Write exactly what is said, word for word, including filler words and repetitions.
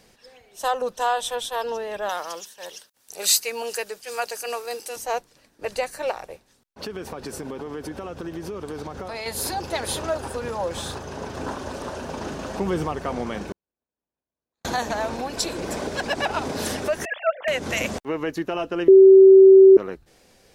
Saluta și așa nu era altfel. Îl știm încă de prima dată când a venit în sat, mergea călare. Ce veți face sâmbătă? Vă veți uita la televizor? Veți marca? Păi suntem și noi curioși. Cum veți marca momentul? Muncind. Vă veți uita la televizor?